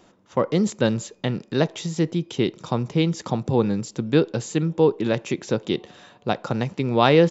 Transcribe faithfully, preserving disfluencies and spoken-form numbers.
For instance, an electricity kit contains components to build a simple electric circuit like connecting wires